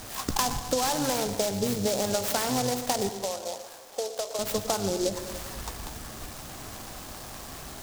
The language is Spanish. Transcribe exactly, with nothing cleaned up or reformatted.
Actualmente vive en Los Ángeles, California, junto con su familia.